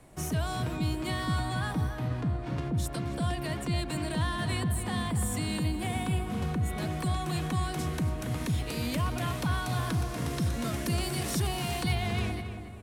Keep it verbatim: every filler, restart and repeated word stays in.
Все меняла, чтоб только тебе нравится сильней. Знакомый почерк, и я пропала, но ты не жалей.